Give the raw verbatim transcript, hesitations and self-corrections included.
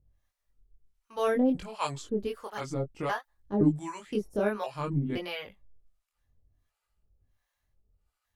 বৰ্ণাঢ্য সাংস্কৃতিক শোভাযাত্ৰা আৰু গুৰু শিষ্যৰ মহামিলনেৰ